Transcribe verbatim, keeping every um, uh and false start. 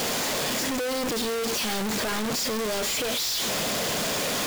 Maybe you can plant the fish.